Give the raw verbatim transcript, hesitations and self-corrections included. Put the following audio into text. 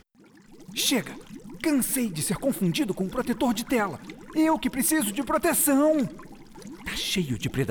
Chega! Cansei de ser confundido com um protetor de tela. Eu que preciso de proteção! Tá cheio de predadores.